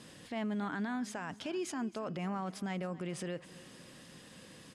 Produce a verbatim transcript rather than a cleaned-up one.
エフエム のアナウンサーケリーさんと電話をつないでお送りする